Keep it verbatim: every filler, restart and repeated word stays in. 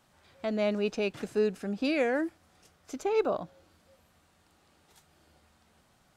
And then we take the food from here to table.